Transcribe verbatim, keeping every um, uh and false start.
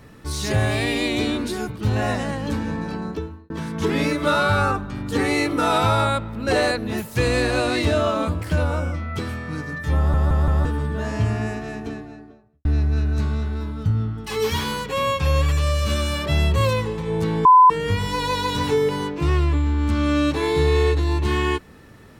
Change of plan. Dream up, dream up, let me fill your cup with a promise man.